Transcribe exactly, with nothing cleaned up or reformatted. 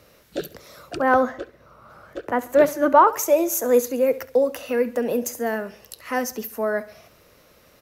Well, that's the rest of the boxes. At least we all carried them into the house before